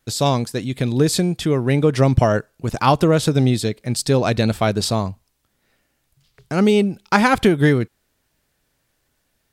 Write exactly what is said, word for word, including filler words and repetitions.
the songs that you can listen to a Ringo drum part without the rest of the music and still identify the song. And I mean, I have to agree with